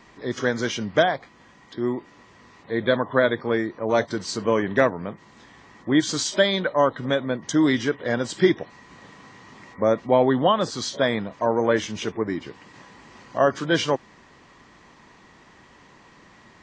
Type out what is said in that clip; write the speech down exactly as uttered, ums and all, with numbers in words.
a transition back to a democratically elected civilian government. We've sustained our commitment to Egypt and its people. But while we want to sustain our relationship with Egypt, our traditional